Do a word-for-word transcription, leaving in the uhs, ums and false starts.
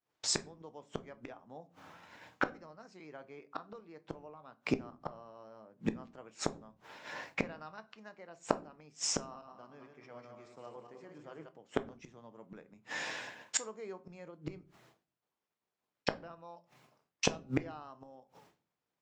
secondo posto che abbiamo, capita una sera che andò lì e trovo la macchina uh, di un'altra persona, che era una macchina che era stata messa da noi perché ci avevano chiesto la cortesia di usare il posto e non ci sono problemi. Solo che io mi ero di... Abbiamo... abbiamo